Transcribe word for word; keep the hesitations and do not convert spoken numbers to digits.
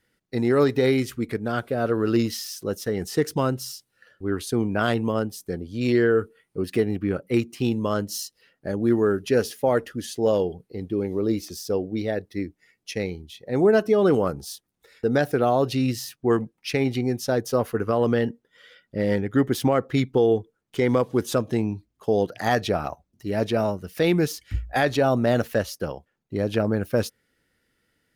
In the early days, we could knock out a release, let's say in six months. We were soon nine months, then a year. It was getting to be eighteen months. And we were just far too slow in doing releases. So we had to change. And we're not the only ones. The methodologies were changing inside software development. And a group of smart people came up with something called Agile. The Agile, the famous Agile Manifesto. The Agile Manifesto.